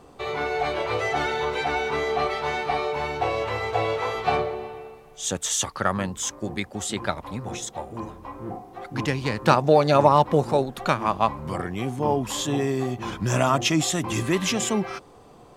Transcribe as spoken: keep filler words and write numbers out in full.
Set sakrament z kubiku si kápni božskou. Kde je ta voňavá pochoutka? Brnivou si, neráčej se divit, že jsou